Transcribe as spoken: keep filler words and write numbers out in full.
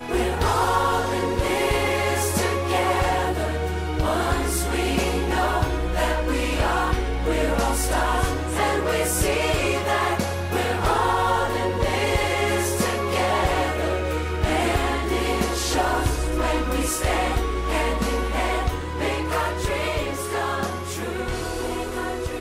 We're all in this together. Once we know that we are, we're all stars, and we see that we're all in this together. And it shows when we stand hand in hand, make our dreams come true.